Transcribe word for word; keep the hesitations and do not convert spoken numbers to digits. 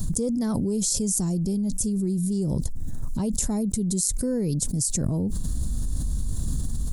did not wish his identity revealed. I tried to discourage Mister Oak.